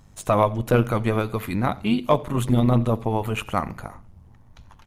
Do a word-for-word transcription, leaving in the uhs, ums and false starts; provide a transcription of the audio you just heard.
Stała butelka białego wina i opróżniona do połowy szklanka.